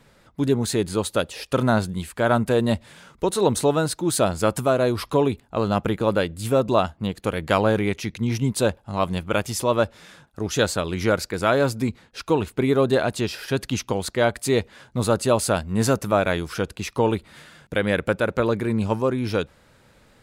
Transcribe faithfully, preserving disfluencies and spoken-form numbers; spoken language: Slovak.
Bude musieť zostať štrnásť dní v karanténe. Po celom Slovensku sa zatvárajú školy, ale napríklad aj divadlá, niektoré galérie či knižnice, hlavne v Bratislave. Rušia sa lyžiarske zájazdy, školy v prírode a tiež všetky školské akcie, no zatiaľ sa nezatvárajú všetky školy. Premiér Peter Pellegrini hovorí, že